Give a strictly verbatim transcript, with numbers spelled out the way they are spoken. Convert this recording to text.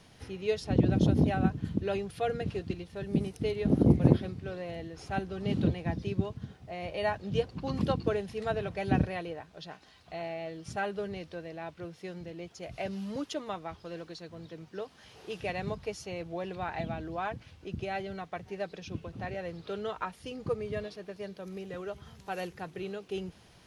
si dio esa ayuda asociada, los informes que utilizó el Ministerio, por ejemplo, del saldo neto negativo, eh, era diez puntos por encima de lo que es la realidad. O sea, eh, el saldo neto de la producción de leche es mucho más bajo de lo que se contempló y queremos que se vuelva a evaluar y que haya una partida presupuestaria de en torno a cinco millones setecientos mil euros para el caprino, que